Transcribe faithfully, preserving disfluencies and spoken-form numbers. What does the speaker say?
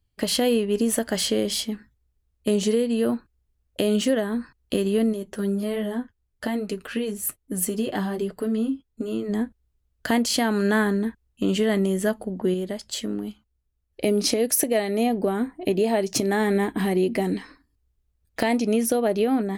Kashayi ibiri z'akasheeshe. Enjura eriyo enjura eriyo netonyerera kandi degrees ziri ahari ikumi niina kandi shamunana enjura neeza kugwera kimwe. Emikye y'okusigara negwa eri ahari kinaana ahari igana kandi n'izooba ryona